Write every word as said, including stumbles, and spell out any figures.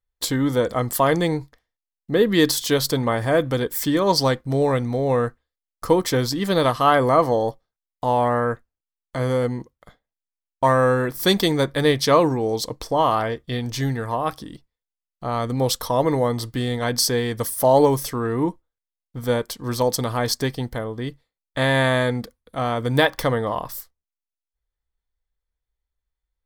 too, that I'm finding, maybe it's just in my head, but it feels like more and more coaches, even at a high level, are um, are thinking that N H L rules apply in junior hockey. Uh, the most common ones being, I'd say, the follow-through that results in a high sticking penalty, and uh, the net coming off.